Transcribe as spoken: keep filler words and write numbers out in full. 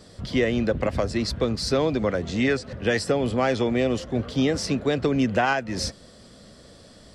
Que ainda para fazer expansão de moradias, já estamos mais ou menos com quinhentas e cinquenta unidades